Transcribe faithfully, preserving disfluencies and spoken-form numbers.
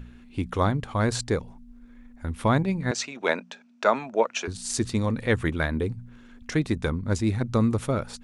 He climbed higher still, and finding as he went dumb watchers sitting on every landing, treated them as he had done the first.